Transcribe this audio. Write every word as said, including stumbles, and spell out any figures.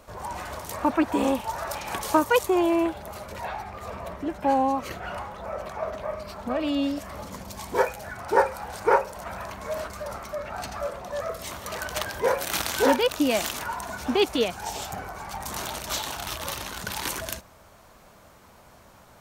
Попойте, попойте. Lupo. Molly. Де ти е? Де ти е?